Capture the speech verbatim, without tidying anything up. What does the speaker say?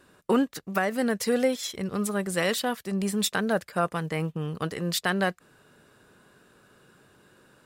Und weil wir natürlich in unserer Gesellschaft in diesen Standardkörpern denken und in Standard